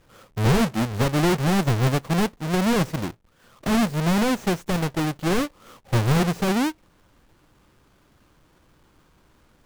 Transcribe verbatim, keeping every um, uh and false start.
মই গীত গাবলৈ ধৰা জাহাজ এখনত ওলমি আছিলোঁ আৰু যিমানেই চেষ্টা নকৰোঁ কিয় সহায় বিচাৰি